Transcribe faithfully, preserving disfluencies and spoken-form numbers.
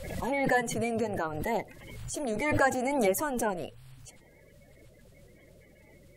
일간 진행된 가운데 십육 일까지는 예선전이,